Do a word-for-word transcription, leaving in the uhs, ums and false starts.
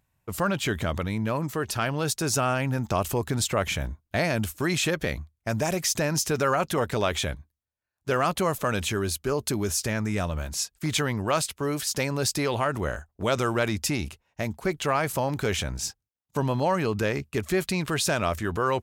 The furniture company known for timeless design and thoughtful construction and free shipping. And that extends to their outdoor collection. Their outdoor furniture is built to withstand the elements, featuring rust-proof stainless steel hardware, weather-ready teak, and quick-dry foam cushions. For Memorial Day, get fifteen percent off your Burrow